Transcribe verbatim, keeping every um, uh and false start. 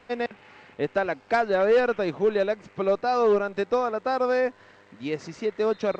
Está la calle abierta y Julia la ha explotado durante toda la tarde. diecisiete ocho